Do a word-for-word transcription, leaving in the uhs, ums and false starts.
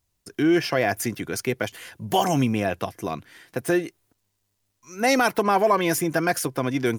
ő saját szintjükhöz képest baromi méltatlan. Tehát, hogy Neymartól már valamilyen szinten megszoktam, hogy időn,